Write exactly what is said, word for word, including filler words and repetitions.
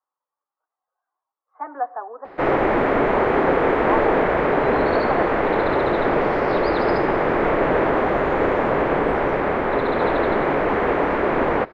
Sembla asseguda...